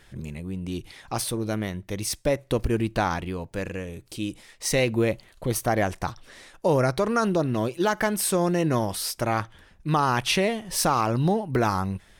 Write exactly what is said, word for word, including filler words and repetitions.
quindi assolutamente rispetto prioritario per chi segue questa realtà. Ora, tornando a noi, la canzone nostra, Mace, Salmo, Blanc.